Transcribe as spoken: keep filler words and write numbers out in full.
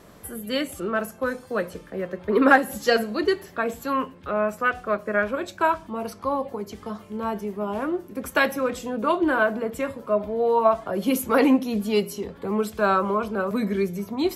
Здесь морской котик, я так понимаю, сейчас будет костюм э, сладкого пирожочка морского котика. Надеваем. Это, кстати, очень удобно для тех, у кого есть маленькие дети, потому что можно выиграть с детьми.